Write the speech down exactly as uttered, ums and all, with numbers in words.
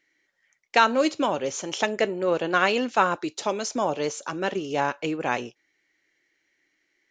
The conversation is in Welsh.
Ganwyd Morris yn Llangynnwr yn ail fab i Thomas Morris a Maria ei wraig.